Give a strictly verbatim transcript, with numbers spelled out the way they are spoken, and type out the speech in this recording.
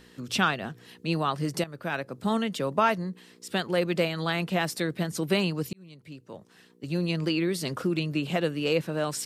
China. Meanwhile, his Democratic opponent, Joe Biden, spent Labor Day in Lancaster, Pennsylvania with union people. The union leaders, including the head of the A F L